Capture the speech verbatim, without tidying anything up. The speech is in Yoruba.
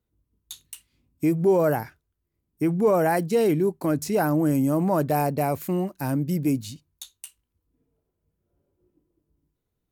Igbó-ọrà. Igbó-ọrà jẹ́ ìlú kan tí àwọn èèyàn mọ̀ dáadáa fún à ń bíbejì.